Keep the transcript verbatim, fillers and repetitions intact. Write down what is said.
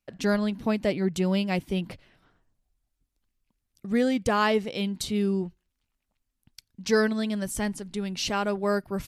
journaling point that you're doing, I think really dive into journaling in the sense of doing shadow work, ref-